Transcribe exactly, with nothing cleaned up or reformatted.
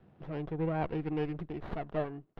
trying to without even needing to be subbed on